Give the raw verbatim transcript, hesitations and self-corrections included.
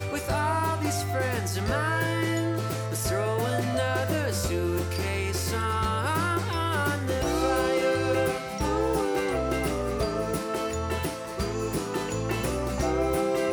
with all these friends of mine. Let's throw another suitcase on the fire.